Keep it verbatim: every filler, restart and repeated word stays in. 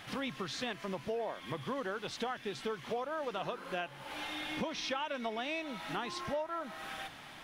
three percent from the floor. Magruder to start this third quarter with a hook, that push shot in the lane. Nice floater.